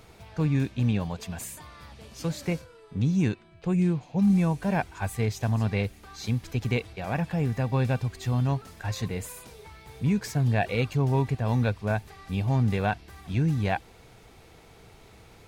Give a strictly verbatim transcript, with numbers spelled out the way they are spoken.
という意味を持ちます。そしてみゆという本名から派生したもので、神秘的で柔らかい歌声が特徴の歌手です。みゆくさんが影響を受けた音楽は、日本ではゆいや